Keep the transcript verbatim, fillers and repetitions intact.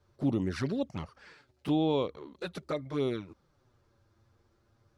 курами животных, то это как бы